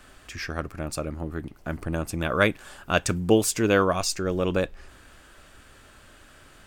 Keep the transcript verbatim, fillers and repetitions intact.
too sure how to pronounce that. I'm hoping I'm pronouncing that right. Uh, to bolster their roster a little bit.